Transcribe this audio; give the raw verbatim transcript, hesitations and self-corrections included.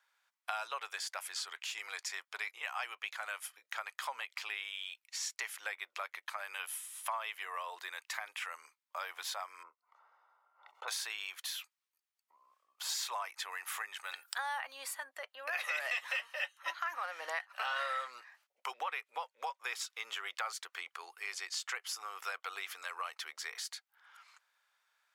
A lot of this stuff is sort of cumulative, but it, yeah, I would be kind of kind of comically stiff-legged, like a kind of five-year-old in a tantrum over some perceived slight or infringement. Uh, and you said that you're over it. Well, hang on a minute. Um, but what it what what this injury does to people is it strips them of their belief in their right to exist.